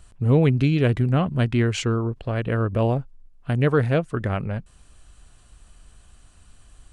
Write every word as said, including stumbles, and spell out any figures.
"No, indeed I do not, my dear sir," replied Arabella. "I never have forgotten it."